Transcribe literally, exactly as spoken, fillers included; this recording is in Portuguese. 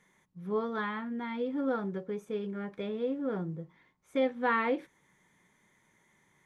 Vou lá na Irlanda, conhecer a Inglaterra e a Irlanda. Você vai